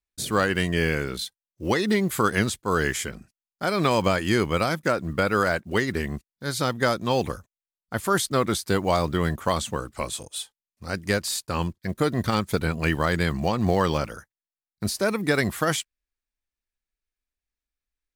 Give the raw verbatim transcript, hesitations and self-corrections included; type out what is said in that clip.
Writing is waiting for inspiration. I don't know about you, but I've gotten better at waiting as I've gotten older. I first noticed it while doing crossword puzzles. I'd get stumped and couldn't confidently write in one more letter. Instead of getting frustrated,